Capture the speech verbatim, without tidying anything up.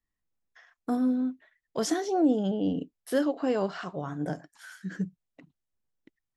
嗯，我相信你之后会有好玩的。